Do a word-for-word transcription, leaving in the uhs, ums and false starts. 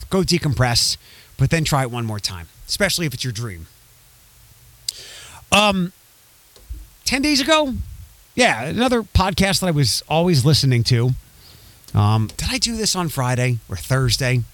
go decompress, but then try it one more time, especially if it's your dream. Um, ten days ago, yeah, another podcast that I was always listening to. Um, did I do this on Friday or Thursday?